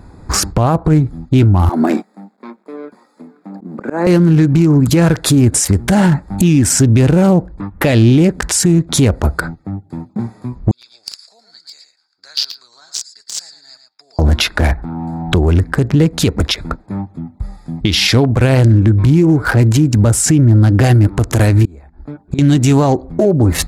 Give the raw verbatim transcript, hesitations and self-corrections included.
с папой и мамой. Брайан любил яркие цвета и собирал коллекцию кепок. У него в комнате даже была специальная полочка только для кепочек. Еще Брайан любил ходить босыми ногами по траве и надевал обувь